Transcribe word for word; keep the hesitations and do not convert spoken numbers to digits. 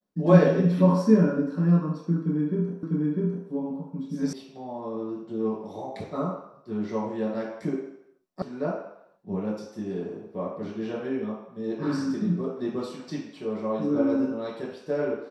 Ouais, Et et te puis forcer à aller tryhard un petit peu le PVP pour PVP pour pouvoir encore continuer. Effectivement, euh, de rank un, de genre il y en a que un là. Bon là t'étais, enfin je l'ai jamais eu hein, mais eux c'était les, bo les boss ultimes, tu vois, genre ils se baladaient dans la capitale.